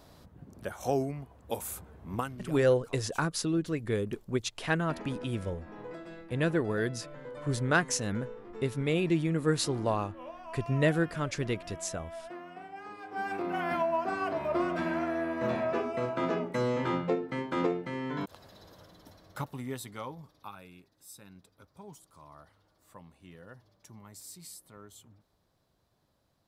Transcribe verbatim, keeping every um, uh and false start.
The home of Mandalore. Will is absolutely good, which cannot be evil. In other words, whose maxim, if made a universal law, could never contradict itself. A couple of years ago, I sent a postcard from here to my sister's